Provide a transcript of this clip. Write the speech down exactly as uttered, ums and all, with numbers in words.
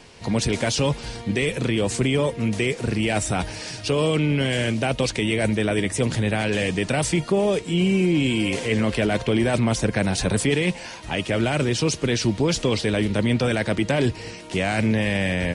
como es el caso de Riofrío de Riaza. Son eh, datos que llegan de la Dirección General de Tráfico y en lo que a la actualidad más cercana se refiere, hay que hablar de esos presupuestos del Ayuntamiento de la capital que han... Eh,